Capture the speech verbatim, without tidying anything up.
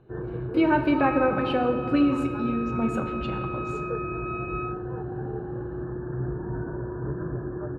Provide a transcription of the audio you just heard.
If you have feedback about my show, please use my social channels.